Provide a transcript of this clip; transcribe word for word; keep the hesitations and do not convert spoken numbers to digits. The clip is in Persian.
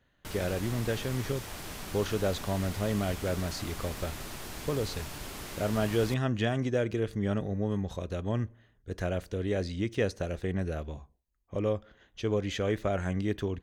که عربی منتشر میشد پر شد از کامنت های مرگ بر مسیح کافر. خلاصه در مجازی هم جنگی در گرفت میان عموم مخاطبان به طرفداری از یکی از طرفین دعوا، حالا چه با ریشه های فرهنگی ترک